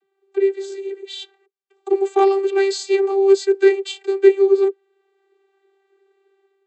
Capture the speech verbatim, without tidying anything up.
previsíveis. Como falamos mais em cima, o Ocidente também usa